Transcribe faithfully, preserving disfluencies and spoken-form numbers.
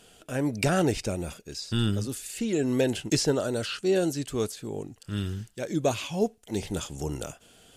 einem gar nicht danach ist. Mhm. Also vielen Menschen ist in einer schweren Situation mhm. ja überhaupt nicht nach Wunder.